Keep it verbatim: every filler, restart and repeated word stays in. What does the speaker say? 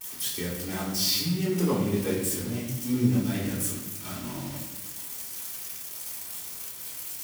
ちょっとやっとね、あの シーエム とかも入れたいですよね。意味のないやつ。あの